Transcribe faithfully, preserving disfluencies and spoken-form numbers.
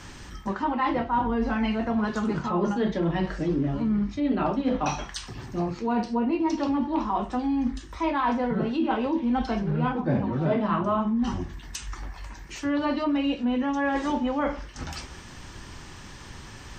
我看过大家发朋友圈那个冻的蒸的好。头次蒸还可以啊，嗯，这个脑力好。嗯，我我那天蒸的不好，蒸太大劲儿了，一点油皮那根子样都不有。全长啊，吃的就没没这个肉皮味儿。